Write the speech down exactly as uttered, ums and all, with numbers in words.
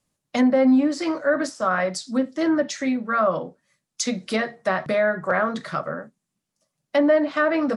and then using herbicides within the tree row to get that bare ground cover, and then having the